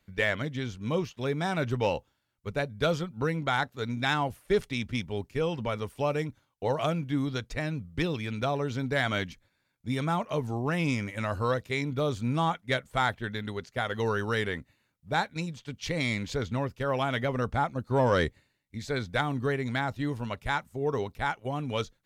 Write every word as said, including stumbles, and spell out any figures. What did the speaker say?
damage is mostly manageable, but that doesn't bring back the now fifty people killed by the flooding or undo the ten billion dollars in damage. The amount of rain in a hurricane does not get factored into its category rating. That needs to change, says North Carolina Governor Pat McCrory. He says downgrading Matthew from a Cat four to a Cat one was